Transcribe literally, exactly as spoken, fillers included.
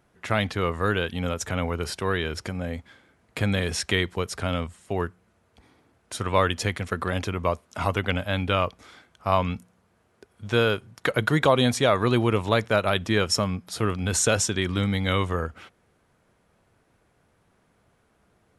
trying to avert it, you know, that's kind of where the story is. Can they, can they escape what's kind of for sort of already taken for granted about how they're going to end up? Um, the a Greek audience, yeah, really would have liked that idea of some sort of necessity looming over.